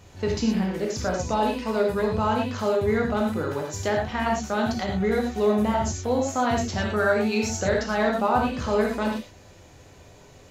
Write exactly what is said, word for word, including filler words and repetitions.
fifteen hundred Express Body Color Rear Body Color Rear Bumper with step pads front and rear floor mats full size temporary use Spare Tire Body Color Front